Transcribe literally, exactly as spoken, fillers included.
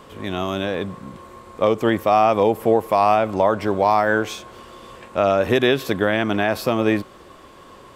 you know, and it, oh three five, oh four five, larger wires. Uh, hit Instagram and ask some of these